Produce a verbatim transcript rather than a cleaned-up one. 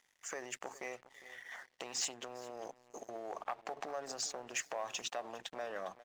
feliz porque tem sido o, a popularização do esporte está muito melhor.